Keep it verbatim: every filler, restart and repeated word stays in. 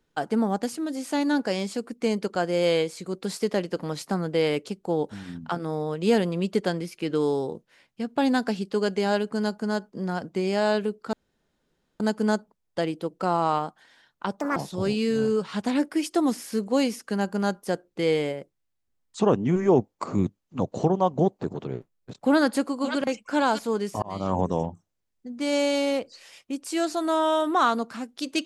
あ、でも私も実際なんか飲食店とかで仕事してたりとかもしたので、結構、うん。あの、リアルに見てたんですけど、やっぱりなんか人が出歩くなくな、な、出歩かなくなったりとか、あとまああ、そういそうですね。う働く人もすごい少なくなっちゃって、それはニューヨークのコロナ後ってことですか？コロナ直後ぐらいからそうですああー、なるね。ほど。で、一応その、まあ、あの、画期的